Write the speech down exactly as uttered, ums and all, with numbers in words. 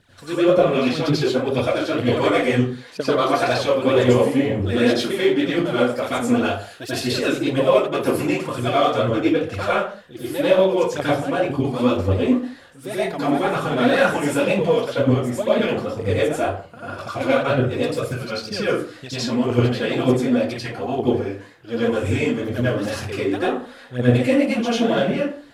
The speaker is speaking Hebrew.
חזירי אותם לראשון ששמעו בחדשות, בגולגל, שמע בחדשות כל היופים, לישופים בדיוק, ואז קפצנו לשלישי, אז היא מאוד בתבנית מחזירה אותנו, אני בפתיחה, לפני הוגוורטס, לקח זמן לקרוא כבר דברים, וכמובן אנחנו נעלה, אנחנו נזרים פה עכשיו מאוד מספוילרים, אנחנו באמצע, אחרי באמצע הספר השלישי, אז יש המון דברים שהיינו רוצים להגיד שקראו פה, ורבע מדהים, ומבנה ונחכה איתם, ואני כן אגיד משהו מעניין,